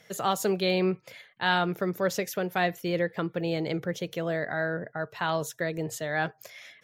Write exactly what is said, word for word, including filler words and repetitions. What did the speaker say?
this awesome game um, from four six one five Theater Company, and in particular our our pals Greg and Sarah.